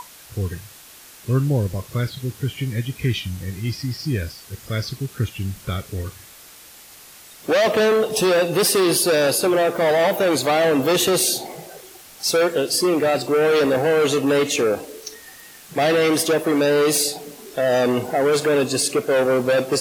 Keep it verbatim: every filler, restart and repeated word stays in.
Recording. Learn more about Classical Christian Education and A C C S at classical christian dot org. Welcome to, this is a seminar called All Things Vile and Vicious, Seeing God's Glory in the Horrors of Nature. My name's Jeffrey Mays. Um, I was going to just skip over, but this